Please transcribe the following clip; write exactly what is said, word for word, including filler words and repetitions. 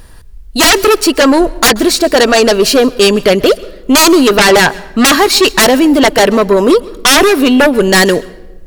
యాదృచ్ఛికము అదృష్టకరమైన విషయం ఏమిటంటే నేను ఇవాళ మహర్షి అరవిందుల కర్మభూమి ఆరోవిల్లో ఉన్నాను.